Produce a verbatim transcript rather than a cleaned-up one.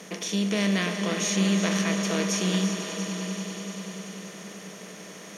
ترکیب نقاشی و خطاطی